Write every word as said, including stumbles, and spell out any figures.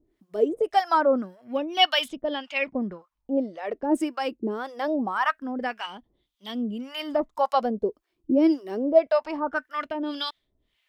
Bicycle ಮಾರೋನು ಒಳ್ಳೆ bicycle ಅಂತ್ ಹೇಳ್ಕೊಂಡು ಈ ಲಡ್ಕಾಸಿ ಬೈಕ್‌ನ ನಂಗ್ ಮಾರಕ್ ನೋಡ್ದಾಗ ನಂಗ್ ಇನ್ನಿಲ್ದಷ್ಟ್ ಕೋಪ ಬಂತು. ಏನ್ ನಂಗೇ ಟೋಪಿ ಹಾಕಕ್ ನೋಡ್ತಾನವ್ನು!